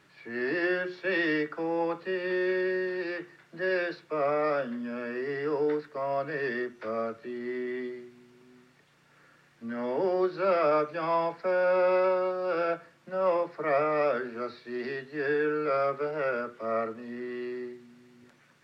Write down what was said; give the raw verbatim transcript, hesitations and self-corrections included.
Sur ces côtés d'Espagne et où qu'on est parti, nous avions fait naufrage si Dieu l'avait permis.